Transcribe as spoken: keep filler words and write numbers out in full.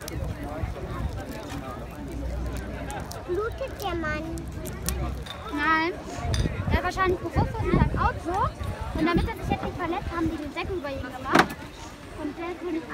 Blutet der Mann? Nein. Er hat wahrscheinlich bewusst in seinem Auto. Und damit er sich jetzt nicht verletzt, haben die den Säckel über ihn gemacht. Und der ist wohl nicht